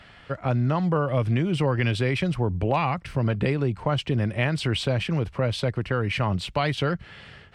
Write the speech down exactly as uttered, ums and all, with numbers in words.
A number of news organizations were blocked from a daily question and answer session with Press Secretary Sean Spicer.